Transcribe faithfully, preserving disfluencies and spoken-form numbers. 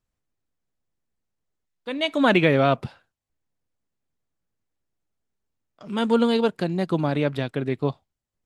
कन्याकुमारी गए हो आप? मैं बोलूंगा एक बार कन्याकुमारी आप जाकर देखो।